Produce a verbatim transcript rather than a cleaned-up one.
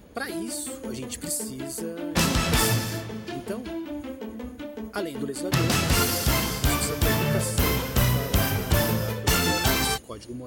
Para isso, a gente precisa... Então, além do legislador, precisa da educação, para o código moral.